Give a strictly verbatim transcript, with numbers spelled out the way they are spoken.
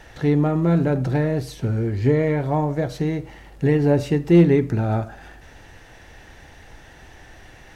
Et ma maladresse, j'ai renversé les assiettes et les plats.